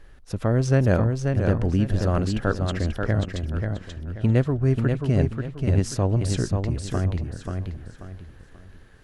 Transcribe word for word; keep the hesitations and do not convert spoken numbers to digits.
So far as I know, and I believe his honest heart was transparent to me, he never wavered again in his solemn certainty of finding her.